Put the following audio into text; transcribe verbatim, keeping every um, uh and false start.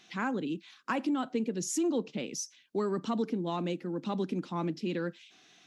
I cannot think of a single case where a Republican lawmaker, Republican commentator